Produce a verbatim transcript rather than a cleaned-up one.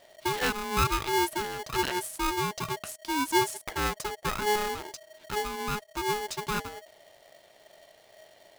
excuses.